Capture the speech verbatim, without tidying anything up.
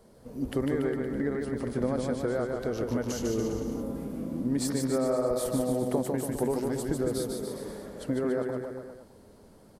Turnire, igrali smo protiv domaćina, se jako težak meč. Mislim da smo u tom smislu položili ispit, da smo igrali jako.